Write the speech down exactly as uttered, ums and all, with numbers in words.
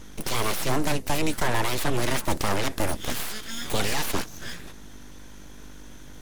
Declaración del técnico Lorenzo muy respetable, pero pues curiosa.